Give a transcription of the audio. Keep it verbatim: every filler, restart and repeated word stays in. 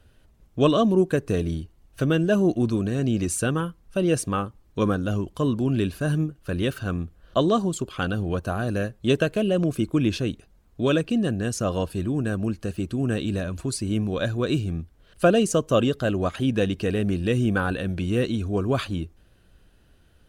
والأمر كالتالي: فمن له أذنان للسمع فليسمع، ومن له قلب للفهم فليفهم. الله سبحانه وتعالى يتكلم في كل شيء، ولكن الناس غافلون ملتفتون إلى أنفسهم وأهوائهم، فليس الطريق الوحيد لكلام الله مع الأنبياء هو الوحي.